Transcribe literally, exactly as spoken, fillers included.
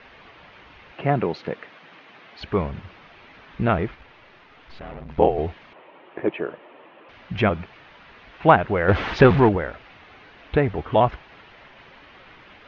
candlestick, spoon, knife, salad bowl, pitcher, jug, flatware, silverware, tablecloth.